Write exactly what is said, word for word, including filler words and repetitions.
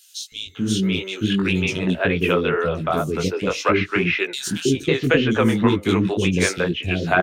me and you screaming at each other about the, the, the frustration, especially coming from a beautiful weekend that you just had.